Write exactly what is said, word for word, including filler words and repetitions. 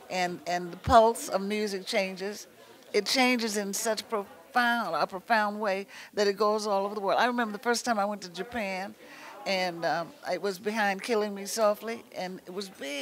and, and the pulse of music changes. It changes in such profound, a profound way that it goes all over the world. I remember the first time I went to Japan, and um, it was behind Killing Me Softly, and it was big.